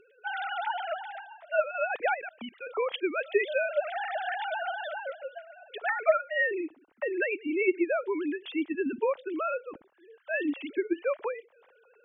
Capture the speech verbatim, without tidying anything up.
A lady lady, that woman that cheated in the Boston Marathon. And she took the subway.